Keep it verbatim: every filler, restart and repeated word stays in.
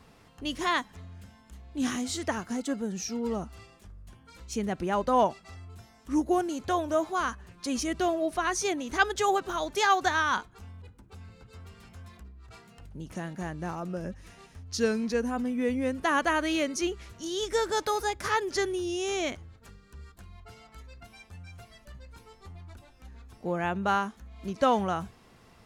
你看，你还是打开这本书了。现在不要动，如果你动的话，这些动物发现你，它们就会跑掉的。你看看它们，睁着它们圆圆大大的眼睛，一个个都在看着你。果然吧，你动了，